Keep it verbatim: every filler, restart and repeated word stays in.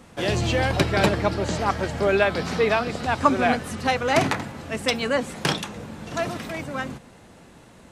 Yes, Chair. OK, and a couple of snappers for eleven. Steve, how many snappers are there? Compliments to table eight. They send you this. Table three's away.